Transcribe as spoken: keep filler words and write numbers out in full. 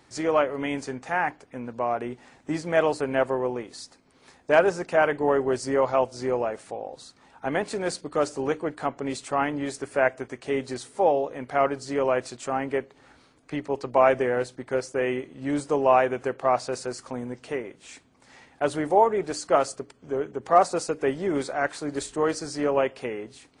zeolite remains intact in the body, these metals are never released. That is the category where ZeoHealth zeolite falls. I mention this because the liquid companies try and use the fact that the cage is full in powdered zeolite to try and get people to buy theirs because they use the lie that their process has cleaned the cage. As we've already discussed, the, the, the process that they use actually destroys the zeolite cage.